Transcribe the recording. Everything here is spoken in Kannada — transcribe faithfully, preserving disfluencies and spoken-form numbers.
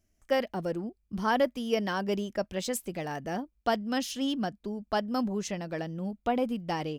ಅಂಬೇಡ್ಕರ್ ಅವರು ಭಾರತೀಯ ನಾಗರಿಕ ಪ್ರಶಸ್ತಿಗಳಾದ ಪದ್ಮಶ್ರೀ ಮತ್ತು ಪದ್ಮಭೂಷಣಗಳನ್ನು ಪಡೆದಿದ್ದಾರೆ.